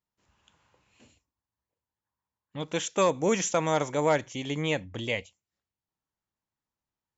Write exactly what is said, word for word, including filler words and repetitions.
ну ты что будешь со мной разговаривать или нет блядь